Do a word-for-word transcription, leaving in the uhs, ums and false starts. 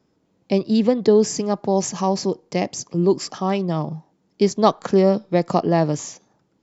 and even though Singapore's household debts looks high now it's not clear record levels